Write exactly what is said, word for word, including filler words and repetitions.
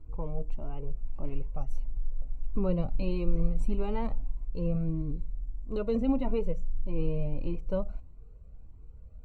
como mucho, Dani, con el espacio. Bueno, eh, Silvana, eh, lo pensé muchas veces, eh, esto.